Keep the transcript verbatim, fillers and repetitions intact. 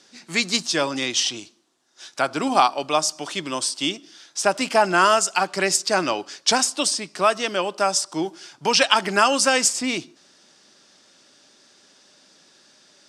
viditeľnejší. Tá druhá oblasť pochybnosti sa týka nás a kresťanov. Často si kladieme otázku, Bože, ak naozaj si,